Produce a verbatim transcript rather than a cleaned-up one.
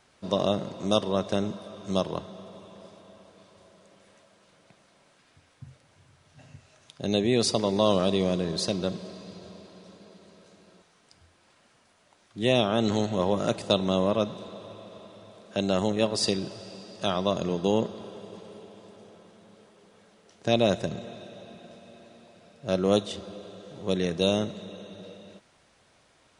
توضأ مرة مرة. النبي صلى الله عليه وآله وسلم جاء عنه وهو أكثر ما ورد أنه يغسل أعضاء الوضوء ثلاثا: الوجه واليدان